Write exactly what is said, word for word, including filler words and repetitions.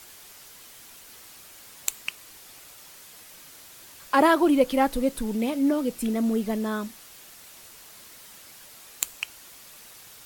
Aragũrire kĩratũ gĩtune no gĩtine mũigana.